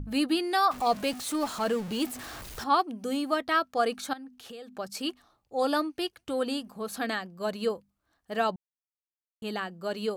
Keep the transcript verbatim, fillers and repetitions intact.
विभिन्न अपेक्षुहरूबिच थप दुईवटा परीक्षण खेलपछि ओलम्पिक टोली घोषणा गरियो र भेला गरियो।